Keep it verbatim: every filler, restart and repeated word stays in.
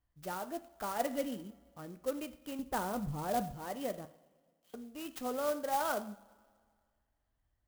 ಜಾಗದ ಕಾರಗರಿ ಅನ್ಕೊಂಡಿದ್ಕಿಂತ ಭಾಳ ಭಾರಿ ಅದ. ಅಗ್ದಿ ಚಲೋ ಅಂದ್ರ